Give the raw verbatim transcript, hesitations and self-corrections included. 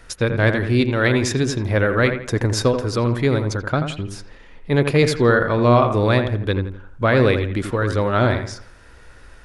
that neither he nor any citizen had a right to consult his own feelings or conscience in a case where a law of the land had been violated before his own eyes.